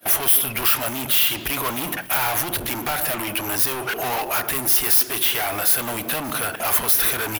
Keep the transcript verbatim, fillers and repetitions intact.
a fost dușmănit și prigonit, a avut din partea lui Dumnezeu o atenție specială. Să nu uităm că a fost hrănit